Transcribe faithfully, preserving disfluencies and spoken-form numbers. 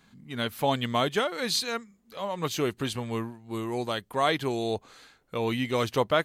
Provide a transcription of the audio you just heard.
you know, find your mojo. As, um, I'm not sure if Brisbane were, were all that great or or you guys dropped back.